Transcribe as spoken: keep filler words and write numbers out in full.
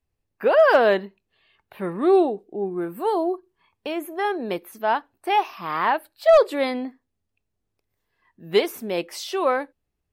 Good! Peru u'revu is the mitzvah to have children. This makes sure